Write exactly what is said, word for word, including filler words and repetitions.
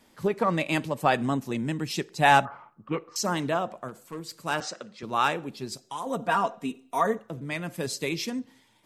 Click on the Amplified Monthly Membership tab. Get signed up. Our first class of July, which is all about the art of manifestation.